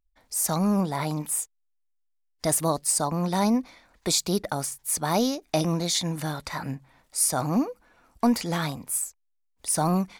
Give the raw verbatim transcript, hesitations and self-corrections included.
Songlines. Das Wort Songline besteht aus zwei englischen Wörtern, Song und Lines. Song